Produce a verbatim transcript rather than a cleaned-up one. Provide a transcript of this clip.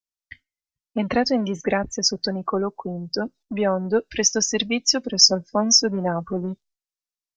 Entrato in disgrazia sotto Niccolò quinto, Biondo prestò servizio presso Alfonso di Napoli.